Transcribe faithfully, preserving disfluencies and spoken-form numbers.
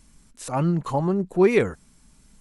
It's uncommon queer.